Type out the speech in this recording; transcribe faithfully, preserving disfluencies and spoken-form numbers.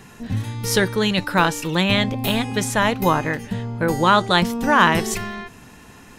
Circling across land and beside water where wildlife thrives,